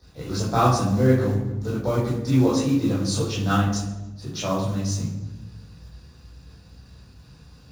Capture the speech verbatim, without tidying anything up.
It was about a miracle that a boy could do what he did on such a night, said Charles Macy.